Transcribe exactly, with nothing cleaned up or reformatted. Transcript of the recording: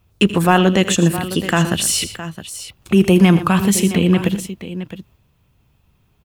υποβάλλονται εξωνεφρική κάθαρση. Είτε είναι αιμοκάθαρση, είτε είναι περί...